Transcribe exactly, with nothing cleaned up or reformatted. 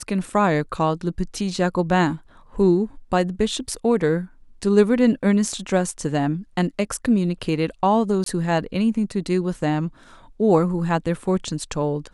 friar called Le Petit Jacobin, who, by the bishop's order, delivered an earnest address to them and excommunicated all those who had anything to do with them or who had their fortunes told.